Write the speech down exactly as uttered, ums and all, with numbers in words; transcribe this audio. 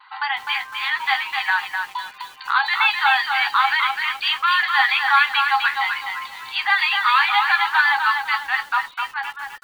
அதனைத் தொடர்ந்து அவருக்கு தீபாரதனை காண்பிக்கப்பட்டது. இதனை ஆயிரக்கணக்கான பக்தர்கள்